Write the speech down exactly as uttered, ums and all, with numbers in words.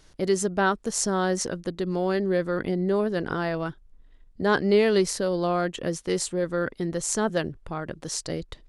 It is about the size of the Des Moines River in northern Iowa, not nearly so large as this river in the southern part of the state.